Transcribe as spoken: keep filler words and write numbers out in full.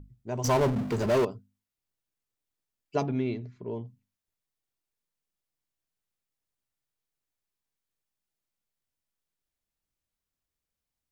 لعبة صعبة بغباوة. تلعب بمين فرون؟